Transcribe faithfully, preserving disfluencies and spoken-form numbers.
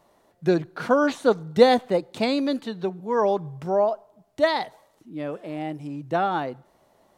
The curse of death that came into the world brought death, you know, and He died.